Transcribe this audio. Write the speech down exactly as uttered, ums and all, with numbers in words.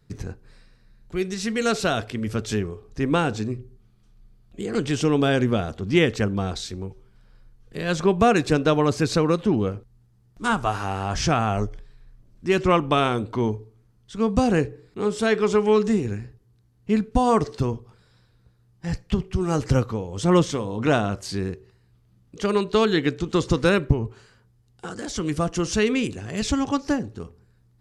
quindicimila sacchi mi facevo, ti immagini? Io non ci sono mai arrivato, dieci al massimo. E a sgobbare ci andavo alla stessa ora tua. Ma va, Charles, dietro al banco. Sgobbare non sai cosa vuol dire. Il porto è tutta un'altra cosa, lo so, grazie. Ciò non toglie che tutto sto tempo adesso mi faccio seimila e sono contento.